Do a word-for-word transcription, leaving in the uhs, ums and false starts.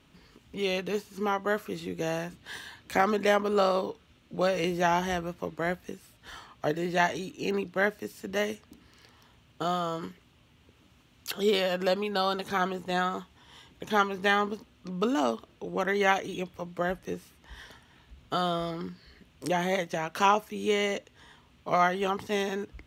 Yeah, this is my breakfast, you guys. Comment down below what is y'all having for breakfast. Or did y'all eat any breakfast today? Um, yeah, let me know in the comments down, the comments down below. What are y'all eating for breakfast? Um, y'all had y'all coffee yet? Or, you know what I'm saying?